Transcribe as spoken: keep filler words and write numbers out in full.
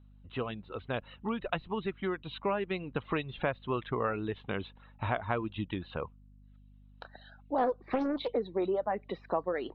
joins us now. Ruth, I suppose if you were describing the Fringe Festival to our listeners, how, how would you do so? Well, Fringe is really about discovery.